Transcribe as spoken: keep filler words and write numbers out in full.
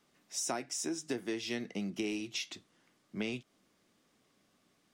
Sykes's division engaged Major